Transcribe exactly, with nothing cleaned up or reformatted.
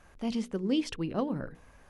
That is the least we owe her.